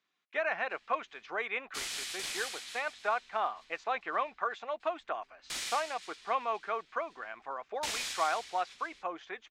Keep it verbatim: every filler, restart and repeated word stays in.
Get ahead of postage rate increases this year with Stamps dot com. It's like your own personal post office. Sign up with promo code PROGRAM for a four-week trial plus free postage